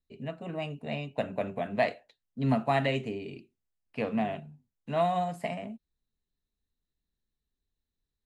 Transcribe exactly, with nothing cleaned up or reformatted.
nó cứ loanh quanh quẩn quẩn quẩn vậy. Nhưng mà qua đây thì kiểu là nó sẽ